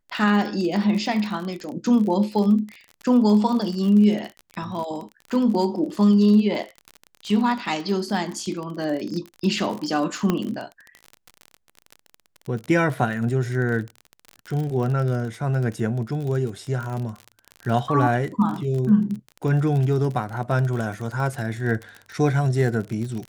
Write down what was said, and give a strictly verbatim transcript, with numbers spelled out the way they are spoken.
他也很擅长那种中国风中国风的音乐，然后中国古风音乐，菊花台就算其中的一一首比较出名的。我第二反应就是中国那个上那个节目中国有嘻哈嘛，然后后来就观众就都把他搬出来说他才是说唱界的鼻祖。